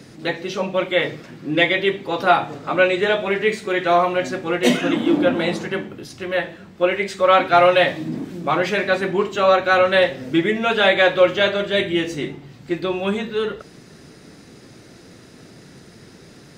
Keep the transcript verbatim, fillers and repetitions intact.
ব্যক্তি সম্পর্কে নেগেটিভ কথা আমরা নিজেরা পলিটিক্স করি, টাওয়ার হ্যামলেটসে পলিটিক্স করি, ইউকের মেইন স্ট্রিমে পলিটিক্স করার কারণে, মানুষের কাছে ভোট চাওয়ার কারণে বিভিন্ন জায়গায় দরজায় দরজায় গিয়েছি, কিন্তু মহিদুর